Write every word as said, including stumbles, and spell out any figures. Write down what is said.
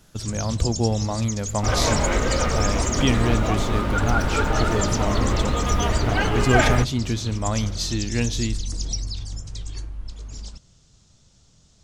怎么样透过盲饮的方式来辨认就是 Grenache 这个盲饮种？那我一直会相信，就是盲饮是认识一